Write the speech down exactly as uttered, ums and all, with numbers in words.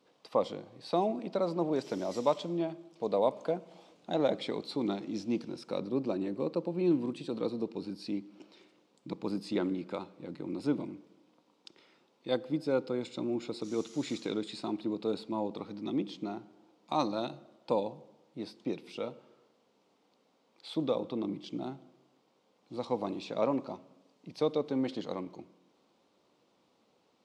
Twarzy są i teraz znowu jestem ja. Zobaczy mnie, poda łapkę, ale jak się odsunę i zniknę z kadru dla niego, to powinien wrócić od razu do pozycji, do pozycji jamnika, jak ją nazywam. Jak widzę, to jeszcze muszę sobie odpuścić tej ilości sampli, bo to jest mało trochę dynamiczne, ale to jest pierwsze pseudoautonomiczne zachowanie się Aaronka. I co ty o tym myślisz, Aaronku?